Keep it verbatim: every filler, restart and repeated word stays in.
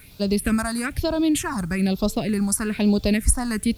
الذي استمر لأكثر من شهر بين الفصائل المسلحة المتنافسة التي